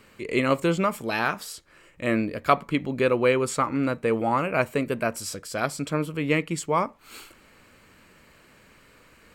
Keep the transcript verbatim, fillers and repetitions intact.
You know, if there's enough laughs and a couple people get away with something that they wanted, I think that that's a success in terms of a Yankee swap.